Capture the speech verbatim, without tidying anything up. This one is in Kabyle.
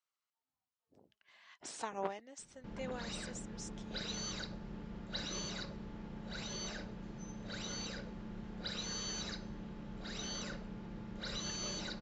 Ṣerwan-asent i uɛessas meskin.